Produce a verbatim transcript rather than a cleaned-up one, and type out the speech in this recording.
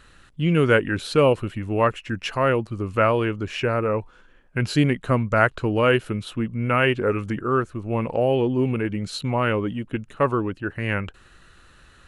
You know that yourself if you've watched your child through the valley of the shadow and seen it come back to life and sweep night out of the earth with one all-illuminating smile that you could cover with your hand.